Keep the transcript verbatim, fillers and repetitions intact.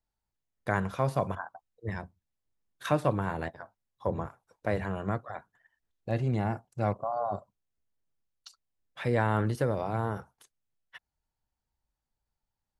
การเข้าสอบมหาลัยนะครับเข้าสอบมหาลัยครับผมอะไปทางนั้นมากกว่าแล้วทีเนี้ยเราก็พยายามที่จะแบบว่า